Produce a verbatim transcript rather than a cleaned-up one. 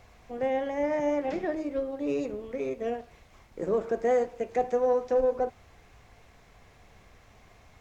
Is hoort het te katten wel te